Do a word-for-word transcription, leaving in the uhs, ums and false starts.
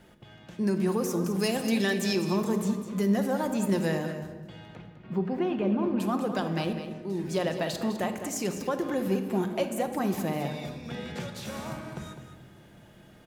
Nos bureaux sont ouverts du lundi au vendredi de neuf heures à dix-neuf heures. Vous pouvez également nous joindre par mail ou via la page contact sur w w w point exa point f r.